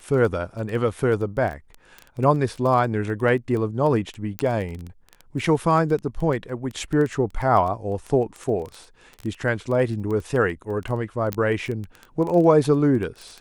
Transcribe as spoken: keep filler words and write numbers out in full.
further and ever further back, and on this line there is a great deal of knowledge to be gained. We shall find that the point at which spiritual power, or thought force, is translated into etheric or atomic vibration will always elude us.